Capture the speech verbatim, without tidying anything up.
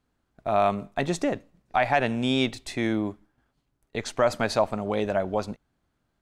Um, I just did. I had a need to express myself in a way that I wasn't